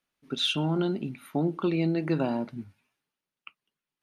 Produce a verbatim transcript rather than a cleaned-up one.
Personen yn fonkeljende gewaden.